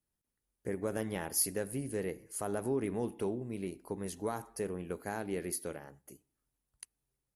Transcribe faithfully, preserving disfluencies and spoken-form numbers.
Per guadagnarsi da vivere fa lavori molto umili come sguattero in locali e ristoranti.